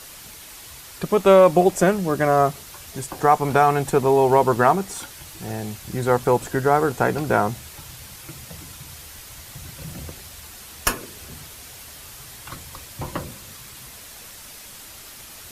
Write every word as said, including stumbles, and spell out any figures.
To put the bolts in, we're going to just drop them down into the little rubber grommets and use our Phillips screwdriver to tighten them down.